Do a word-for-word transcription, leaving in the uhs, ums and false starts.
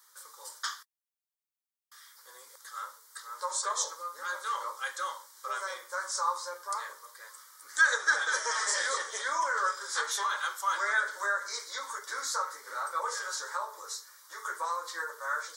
difficult. Any con conversation about that? I don't. I don't. But well, I mean, that, that solves that problem. Yeah, okay. you, you are in a position I'm fine, I'm fine, where, where you could do something about it. Most yeah. of us are helpless. You could volunteer in a parish